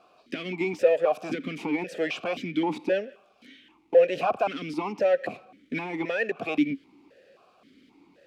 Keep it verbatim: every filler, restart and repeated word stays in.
Darum ging es auch auf dieser Konferenz, wo ich sprechen durfte. Und ich habe dann am Sonntag in einer Gemeinde predigen.